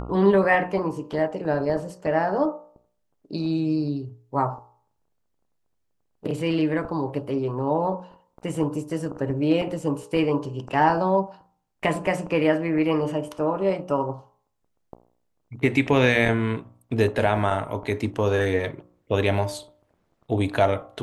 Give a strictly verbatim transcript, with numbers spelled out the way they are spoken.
un lugar que ni siquiera te lo habías esperado y wow, ese libro como que te llenó, te sentiste súper bien, te sentiste identificado, casi casi querías vivir en esa historia y todo. ¿Qué tipo de, mm, de trama o qué tipo de podríamos ubicar